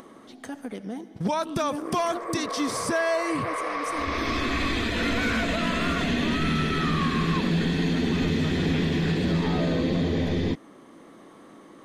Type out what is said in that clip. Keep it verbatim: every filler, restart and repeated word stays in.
She covered it, man. What the fuck did you say? That's what I'm saying.